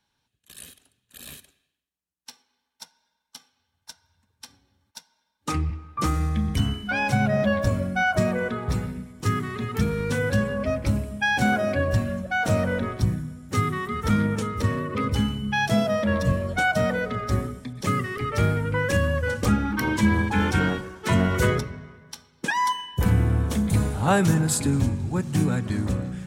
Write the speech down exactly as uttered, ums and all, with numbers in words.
I'm in a stew, what do I do?